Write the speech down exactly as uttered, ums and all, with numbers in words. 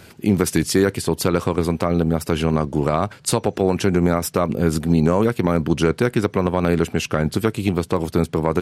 inwestycje, jakie są cele horyzontalne miasta Zielona Góra, co po połączeniu miasta z gminą, jakie mamy budżety, jakie zaplanowana ilość mieszkańców, jakich inwestorów chcemy sprowadzać.